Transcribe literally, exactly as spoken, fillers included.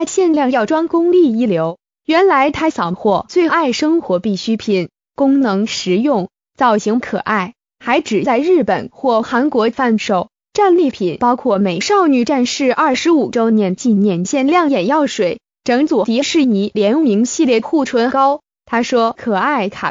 限量药妆功力一流。原来他扫货最爱生活必需品，功能实用，造型可爱，还只在日本或韩国贩售。战利品包括美少女战士二十五周年纪念限量眼药水，整组迪士尼联名系列护唇膏。他说可爱卡